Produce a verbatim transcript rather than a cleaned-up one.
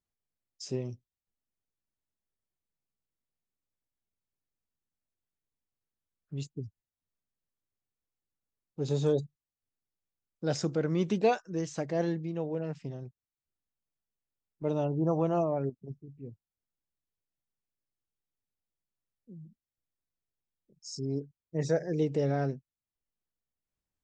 Sí, viste. Pues eso es la super mítica de sacar el vino bueno al final. Perdón, el vino bueno al principio. Sí, eso es literal.